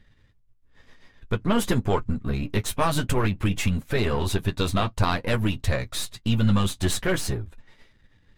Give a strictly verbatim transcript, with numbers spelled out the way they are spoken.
But most importantly, expository preaching fails if it does not tie every text, even the most discursive,